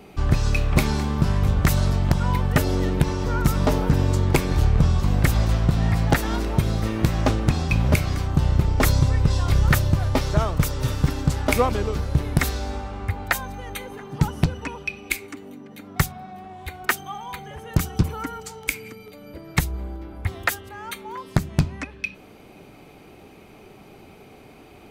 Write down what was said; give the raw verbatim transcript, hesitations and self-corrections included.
Down. Drum it, look.